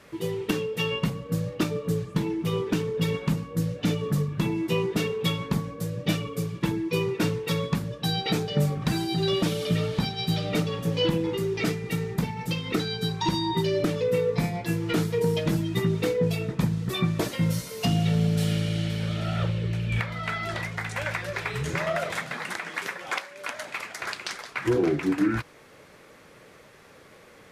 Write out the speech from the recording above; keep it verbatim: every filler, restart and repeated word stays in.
Go, baby.